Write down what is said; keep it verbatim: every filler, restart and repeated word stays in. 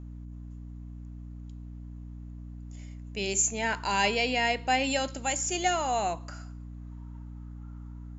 песня ай яй яй поет василек.